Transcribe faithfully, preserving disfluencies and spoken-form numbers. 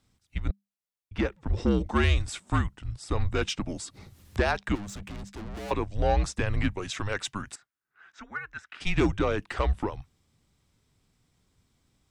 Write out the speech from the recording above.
even get from whole grains, fruit, and some vegetables. That goes against a lot of long-standing advice from experts. So where did this keto diet come from?